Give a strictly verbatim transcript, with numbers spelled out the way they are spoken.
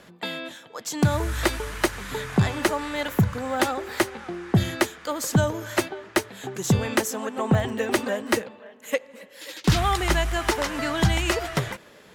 What you know, I ain't come here to fuck around. Go slow, cause you ain't messing with no man, them, man, them. Hey, call me back up when you leave.